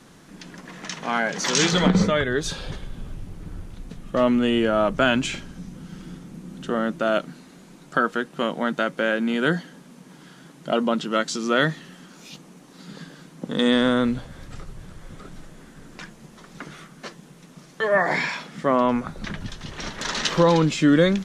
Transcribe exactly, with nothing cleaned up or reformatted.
Alright, so these are my sighters from the uh, bench, which weren't that perfect, but weren't that bad neither. Got a bunch of X's there. And uh, from prone shooting,